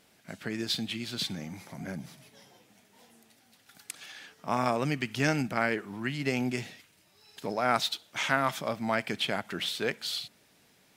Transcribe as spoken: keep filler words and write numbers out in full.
I pray this in Jesus' name. Amen. Uh, let me begin by reading the last half of Micah chapter six.